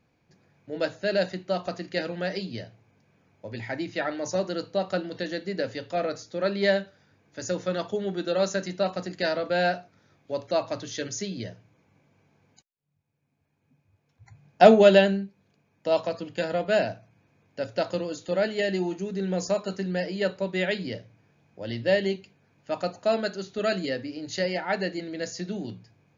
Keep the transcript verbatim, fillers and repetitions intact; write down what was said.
ممثلة في الطاقة الكهرومائية. وبالحديث عن مصادر الطاقة المتجددة في قارة استراليا، فسوف نقوم بدراسة طاقة الكهرباء والطاقة الشمسية. أولاً، طاقة الكهرباء. تفتقر استراليا لوجود المساقط المائية الطبيعية، ولذلك فقد قامت استراليا بإنشاء عدد من السدود